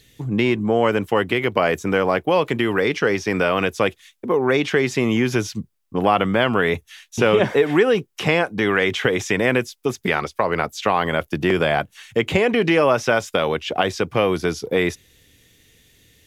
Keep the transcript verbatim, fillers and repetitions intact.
need more than four gigabytes. And they're like, well, it can do ray tracing though. And it's like, yeah, but ray tracing uses a lot of memory. So yeah. It really can't do ray tracing. And it's, let's be honest, probably not strong enough to do that. It can do D L S S though, which I suppose is a